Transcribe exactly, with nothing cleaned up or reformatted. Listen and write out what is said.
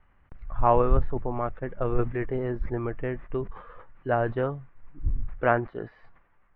However, supermarket availability is limited to larger branches.